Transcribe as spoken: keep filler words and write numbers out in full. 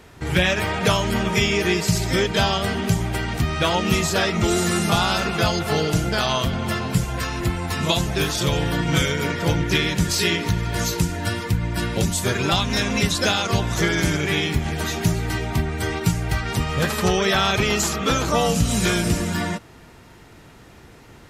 Werk dan weer is gedaan, dan is hij moe maar wel voldaan. Want de zomer komt in zicht, ons verlangen is daarop gericht. Het voorjaar is begonnen.